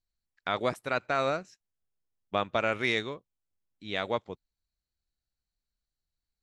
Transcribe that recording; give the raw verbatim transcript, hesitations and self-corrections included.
Aguas tratadas van para riego y agua potable.